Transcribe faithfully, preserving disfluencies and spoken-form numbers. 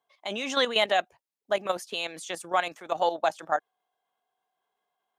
And usually we end up, like most teams, just running through the whole western part.